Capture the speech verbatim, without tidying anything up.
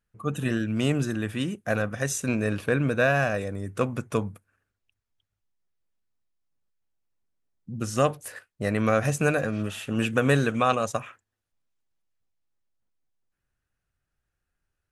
كتر الميمز اللي فيه انا بحس ان الفيلم ده يعني توب التوب. بالظبط. يعني ما بحس ان انا مش مش بمل بمعنى اصح.